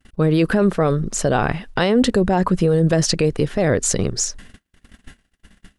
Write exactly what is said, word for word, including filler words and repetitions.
"Where do you come from?" said I. "I am to go back with you and investigate the affair, it seems."